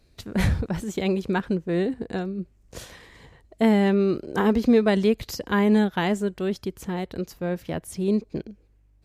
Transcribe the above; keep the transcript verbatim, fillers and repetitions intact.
was ich eigentlich machen will, ähm, ähm, habe ich mir überlegt, eine Reise durch die Zeit in zwölf Jahrzehnten